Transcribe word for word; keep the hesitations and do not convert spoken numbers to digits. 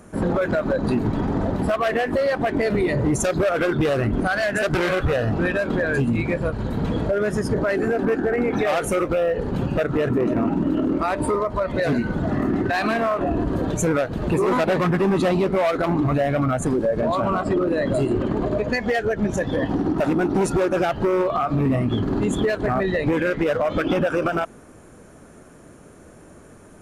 Silver tub है जी। सब adult है या पट्टे भी है? ये सब अडल्ट पेयर हैं, सारे अडल्ट ब्रीडर पेयर हैं। ब्रीडर पेयर, ठीक है सर। सर वैसे इसके प्राइसेस अपडेट करेंगे क्या? आठ सौ रुपये पर पेयर बेच रहा हूँ। आठ सौ रुपये पर पेयर डायमंड और सिल्वर। किसी को ज़्यादा क्वांटिटी में चाहिए तो और कम हो जाएगा, मुनासिब हो जाएगा, और मुनासिब हो जाएगा जी। कितने पेयर तक मिल सकते हैं? तकरीबन तीस पेयर तक आपको आप मिल जाएंगे। तीस पेयर तक मिल जाएंगे ब्रीडर पेयर, और पट्टे तकरीबन